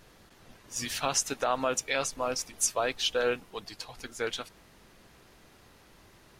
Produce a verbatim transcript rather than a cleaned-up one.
Sie fasste damals erstmals die Zweigstellen und die Tochtergesellschaften